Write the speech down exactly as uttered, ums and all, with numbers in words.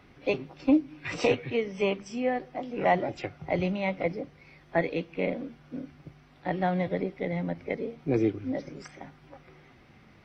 एक एक जेठ जी और अली वाला, अली मियाँ का जो, और एक अल्लाह उन्हें गरीब की रहमत करे नजीर नजीर साहब।